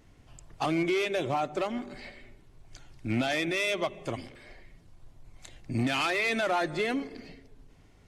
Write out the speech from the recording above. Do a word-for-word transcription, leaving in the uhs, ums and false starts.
अंगेन घात्रम नयने वक्त्रम न्यायेन राज्यम